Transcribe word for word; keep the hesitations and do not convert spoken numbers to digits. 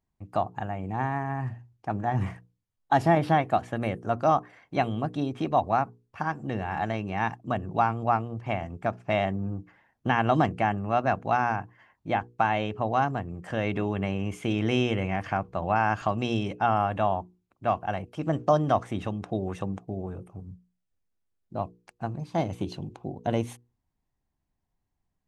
เกาะอะไรนะจำได้ไหมอ่าใช่ๆเกาะเสม็ดแล้วก็อย่างเมื่อกี้ที่บอกว่าภาคเหนืออะไรเงี้ยเหมือนวางวางแผนกับแฟนนานแล้วเหมือนกันว่าแบบว่าอยากไปเพราะว่าเหมือนเคยดูในซีรีส์อะไรเงี้ยครับแต่ว่าเขามีเอ่อดอกดอกอะไรที่มันต้นดอกสีชมพูชมพูอยู่ตรงดอกอ่าไม่ใช่สีชมพูอะไร